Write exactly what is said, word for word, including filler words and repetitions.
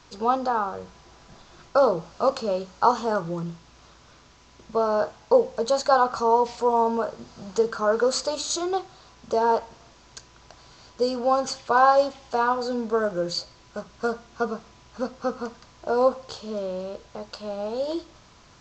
It's one dollar. Oh, okay, I'll have one. But, oh, I just got a call from the cargo station that they want five thousand burgers. Uh, uh, uh, uh, uh, uh, okay, okay.